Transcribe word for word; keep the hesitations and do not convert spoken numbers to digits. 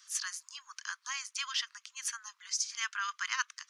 с раз снимут, одна из девушек накинется на блюстителя правопорядка.